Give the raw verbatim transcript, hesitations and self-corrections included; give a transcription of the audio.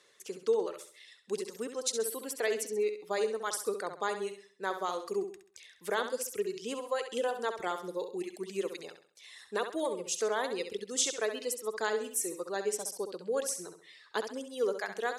долларов будет выплачено судостроительной военно-морской компании «Навал Групп» в рамках справедливого и равноправного урегулирования. Напомним, что ранее предыдущее правительство коалиции во главе со Скоттом Моррисоном отменило контракт